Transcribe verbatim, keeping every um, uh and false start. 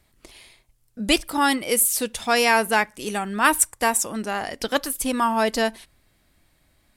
Bitcoin ist zu teuer, sagt Elon Musk. Das ist unser drittes Thema heute.